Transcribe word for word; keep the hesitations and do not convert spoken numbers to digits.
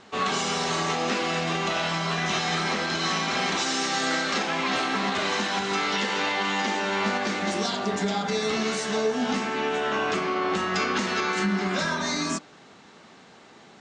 Driving slow.